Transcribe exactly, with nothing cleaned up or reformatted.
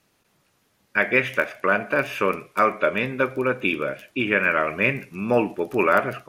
Aquestes plantes són altament decoratives i generalment molt populars